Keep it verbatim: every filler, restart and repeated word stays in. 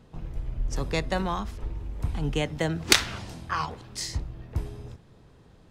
So get them off and get them out.